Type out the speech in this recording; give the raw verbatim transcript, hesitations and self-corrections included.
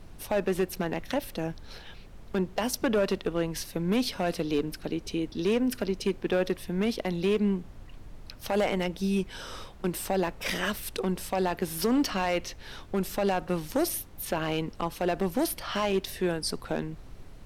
Vollbesitz meiner Kräfte. Und das bedeutet übrigens für mich heute Lebensqualität. Lebensqualität bedeutet für mich ein Leben voller Energie und voller Kraft und voller Gesundheit und voller Bewusstsein, auch voller Bewusstheit führen zu können.